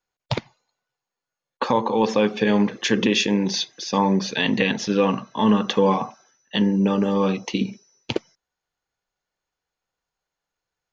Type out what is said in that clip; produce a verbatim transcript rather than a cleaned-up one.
Kok also filmed traditions songs and dances on Onotoa and Nonouti.